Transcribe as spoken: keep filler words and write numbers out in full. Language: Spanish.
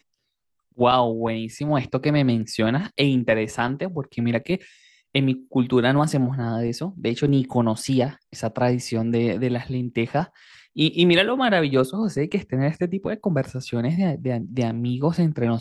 Wow, buenísimo esto que me mencionas e interesante porque mira que en mi cultura no hacemos nada de eso. De hecho, ni conocía esa tradición de, de las lentejas. Y, y mira lo maravilloso, José, que estén este tipo de conversaciones de, de- de amigos entre nosotros